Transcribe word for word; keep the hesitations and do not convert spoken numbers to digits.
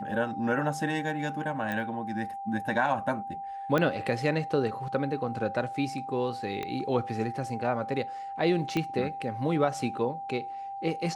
Era, no era una serie de caricatura más, era como que des- destacaba bastante. Bueno, es que hacían esto de justamente contratar físicos eh, y- o especialistas en cada materia. Hay un Mm. chiste que es muy básico, que e- es